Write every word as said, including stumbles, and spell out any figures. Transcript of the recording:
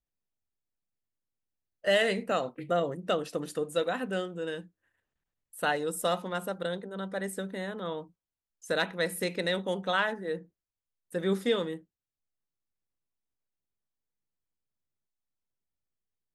É, então, não, então, estamos todos aguardando, né? Saiu só a fumaça branca e ainda não apareceu quem é, não. Será que vai ser que nem o Conclave? Você viu o filme?